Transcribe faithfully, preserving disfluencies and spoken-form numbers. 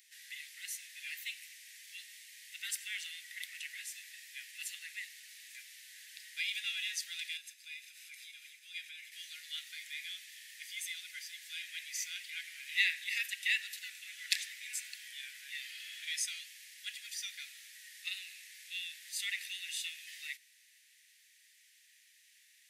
be aggressive. And I think, well, the best players are all pretty much aggressive, and yep. that's how they win. Yep. But even though it is really good to play the flick, you know, you will get better, you will learn a lot playing Mango. If he's the only person you play when you suck, you're not going to win. Yeah, you have to get up to that point where it actually means something. Yeah, yeah. Okay, so when did you move to SoCal? Um, well, starting college, so like